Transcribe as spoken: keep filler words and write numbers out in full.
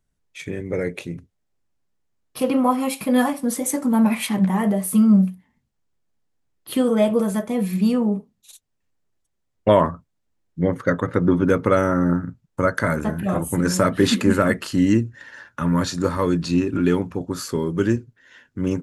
Deixa eu lembrar aqui. Que ele morre, acho que não, não sei se é com uma machadada, assim, que o Legolas até viu. Ó, vamos ficar com essa dúvida para para Pra casa. Então, vou começar próxima. a pesquisar aqui a morte do Howdy, ler um pouco sobre, me